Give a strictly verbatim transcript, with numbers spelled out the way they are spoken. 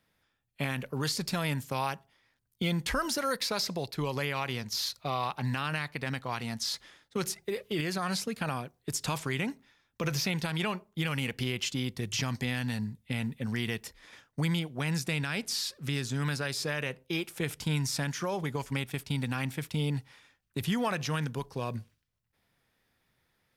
and Aristotelian thought in terms that are accessible to a lay audience, uh, a non-academic audience. So it's it, it is honestly kind of it's tough reading, but at the same time, you don't you don't need a P H D to jump in and and and read it. We meet Wednesday nights via Zoom, as I said, at eight fifteen Central. We go from eight fifteen to nine fifteen. If you want to join the book club,